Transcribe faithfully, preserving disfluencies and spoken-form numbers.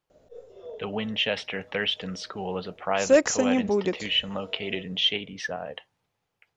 The Winchester Thurston School is a private co-ed institution located in Shadyside.